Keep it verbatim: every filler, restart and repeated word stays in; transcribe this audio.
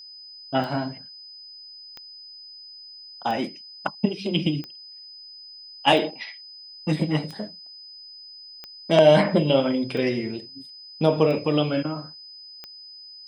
Ajá. Ay. Ay. Ah, no, increíble. No, por, por lo menos.